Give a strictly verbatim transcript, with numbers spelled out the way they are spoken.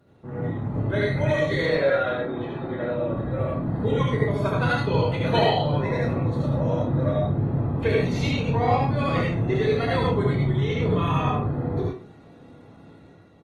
Perché quello che era il quello che costa tanto è comodo, che non costa troppo, però. Cioè ti senti proprio e deve rimanere un po' di equilibrio, ma